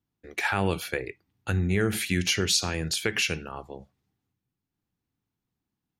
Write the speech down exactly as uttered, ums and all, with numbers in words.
Caliphate, a near-future science fiction novel.